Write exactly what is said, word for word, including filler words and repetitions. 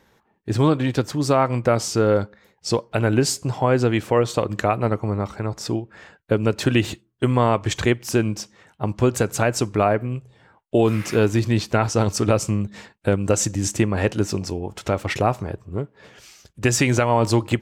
Jetzt muss man natürlich dazu sagen, dass äh, so Analystenhäuser wie Forrester und Gartner, da kommen wir nachher noch zu, äh, natürlich immer bestrebt sind, am Puls der Zeit zu bleiben und äh, sich nicht nachsagen zu lassen, ähm, dass sie dieses Thema Headless und so total verschlafen hätten. Ne? Deswegen sagen wir mal so, gibt